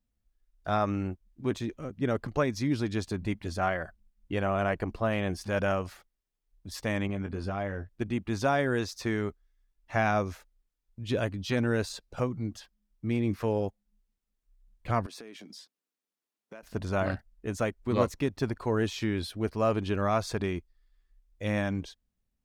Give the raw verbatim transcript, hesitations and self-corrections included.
um, which, uh, you know, complaint's usually just a deep desire, you know, and I complain instead of standing in the desire. The deep desire is to have g- like generous, potent, meaningful conversations. That's the desire. Right. It's like, well, let's get to the core issues with love and generosity, and